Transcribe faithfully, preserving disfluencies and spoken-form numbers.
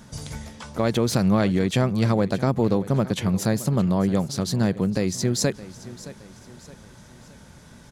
各位早晨，我係余偉章，以下為大家報道今日嘅詳細新聞內容。首先係本地消息。